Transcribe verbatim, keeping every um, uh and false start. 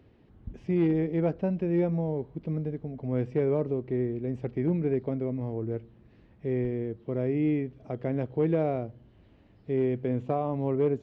Sí, es bastante, digamos, justamente como, como decía Eduardo, que la incertidumbre de cuándo vamos a volver. Eh, por ahí, acá en la escuela, eh, pensábamos volver